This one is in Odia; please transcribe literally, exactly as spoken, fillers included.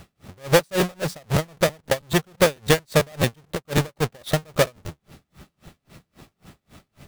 ବ୍ୟବସାୟୀମାନେ ସାଧାରଣତଃ ପଞ୍ଜୀକୃତ ଏଜେଣ୍ଟ ସେବା ନିଯୁକ୍ତ କରିବାକୁ ପସନ୍ଦ କରନ୍ତି।